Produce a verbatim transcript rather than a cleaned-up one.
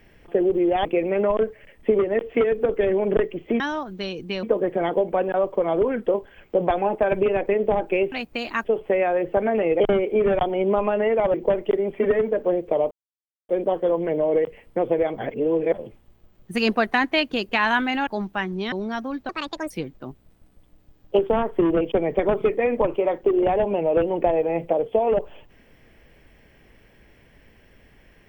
seguridad, que el menor, si bien es cierto que es un requisito de, de... que estén acompañados con adultos, pues vamos a estar bien atentos a que este... eso sea de esa manera, eh, y de la misma manera, a ver cualquier incidente, pues estar atentos a que los menores no se vean maridos. Así que es importante que cada menor acompañe a un adulto para este concierto. Eso es así, de hecho en este concierto, en cualquier actividad, los menores nunca deben estar solos.